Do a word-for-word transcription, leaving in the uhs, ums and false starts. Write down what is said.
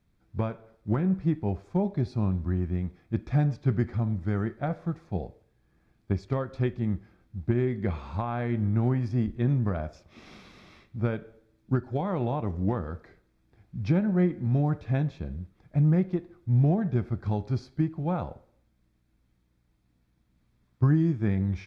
But when people focus on breathing, it tends to become very effortful. They start taking big, high, noisy in-breaths that require a lot of work, generate more tension, and make it more difficult to speak well. Breathing